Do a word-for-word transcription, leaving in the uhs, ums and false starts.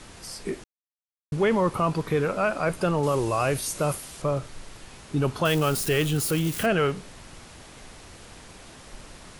it's, it's way more complicated. I, I've done a lot of live stuff, uh, you know, playing on stage, and so you kind of